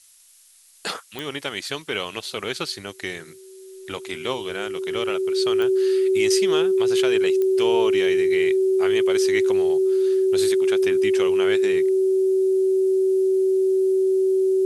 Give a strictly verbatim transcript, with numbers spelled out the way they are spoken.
Muy bonita misión, pero no solo eso, sino que lo que logra, lo que logra la persona. Y encima, más allá de la historia y de que a mí me parece que es como, no sé si escuchaste el dicho alguna vez de